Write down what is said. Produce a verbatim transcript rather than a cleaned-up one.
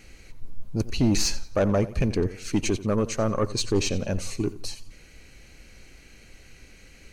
The piece, by Mike Pinder, features mellotron orchestration and flute.